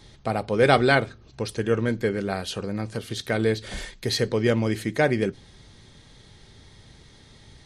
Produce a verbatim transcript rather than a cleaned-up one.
para poder hablar posteriormente de las ordenanzas fiscales que se podían modificar y del